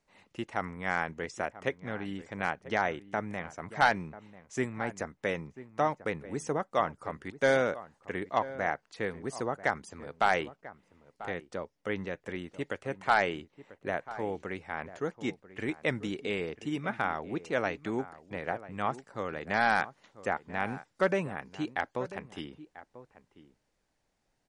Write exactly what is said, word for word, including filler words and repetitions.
ที่ทำงานบริษัทเทคโนโลยีขนาดใหญ่ตำแหน่งสำคัญซึ่งไม่จำเป็นต้องเป็นวิศวกรคอมพิวเตอร์หรือออกแบบเชิงวิศวกรรมเสมอไปเธอจบปริญญาตรีที่ประเทศไทยและโทบริหารธุรกิจหรือ เอ็ม บี เอ ที่มหาวิทยาลัยดูคในรัฐนอร์ทแคโรไลนาจากนั้นก็ได้งานที่ Apple ทันที